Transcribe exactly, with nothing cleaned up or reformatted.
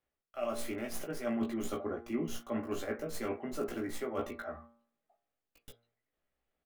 A les finestres hi ha motius decoratius com rosetes i alguns de tradició gòtica.